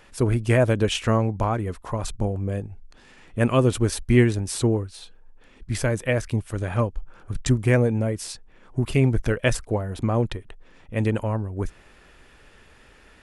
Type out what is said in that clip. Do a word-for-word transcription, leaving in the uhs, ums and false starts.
So he gathered a strong body of crossbowmen, and others with spears and swords, besides asking for the help of two gallant knights who came with their esquires mounted and in armor with